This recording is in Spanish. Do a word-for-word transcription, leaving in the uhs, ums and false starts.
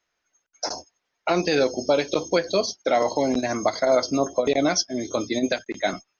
Antes de ocupar estos puestos, trabajó en las embajadas norcoreanas en el continente africano.